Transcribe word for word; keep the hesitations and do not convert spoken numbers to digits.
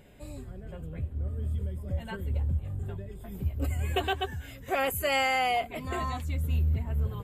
That's great. And that's the guest. Yeah. No, that's the guest. Press it. No, that's your seat. It has a little.